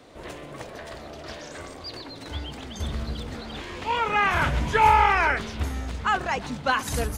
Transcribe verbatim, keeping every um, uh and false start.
All right, you bastards!